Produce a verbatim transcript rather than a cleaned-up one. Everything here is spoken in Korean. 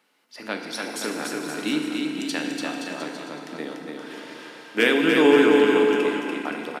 생각이 살살 나는 분들이 있지 않을까 생각이 드네요. 네, 오늘도 여러분들과 함께 많이